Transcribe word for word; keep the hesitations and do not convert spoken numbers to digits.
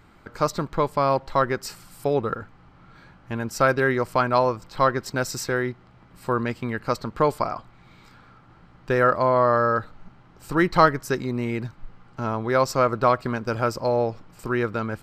a custom profile targets folder, and inside there you'll find all of the targets necessary for making your custom profile. There are three targets that you need. Uh, we also have a document that has all three of them if